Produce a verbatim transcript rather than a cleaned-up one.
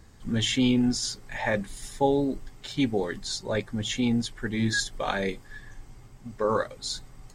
machines had full keyboards like machines produced by Burroughs.